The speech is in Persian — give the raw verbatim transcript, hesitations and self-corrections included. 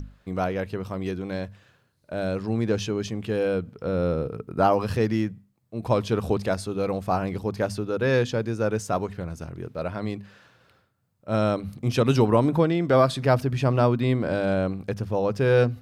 این برگر که بخوام یه دونه رومی داشته باشیم که در واقع خیلی اون کالچر خودکسته داره، اون فرهنگ خودکسته داره، شاید یه ذره سبک به نظر بیاد. برای همین انشالله جبران میکنیم. ببخشید که هفته پیشم نبودیم، اتفاقات